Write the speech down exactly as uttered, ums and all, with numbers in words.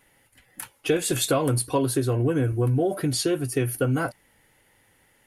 Joseph Stalin's policies on women were more conservative than that.